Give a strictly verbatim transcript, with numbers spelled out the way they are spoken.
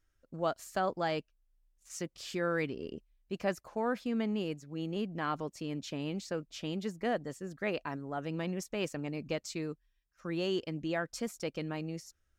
what felt like security. Because core human needs, we need novelty and change. So change is good. This is great. I'm loving my new space. I'm going to get to create and be artistic in my new